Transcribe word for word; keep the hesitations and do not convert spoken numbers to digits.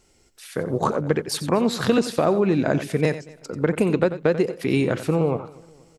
ف... وخ... بر- سوبرانوس خلص في اول الالفينات، بريكنج باد بادئ في ايه ألفين و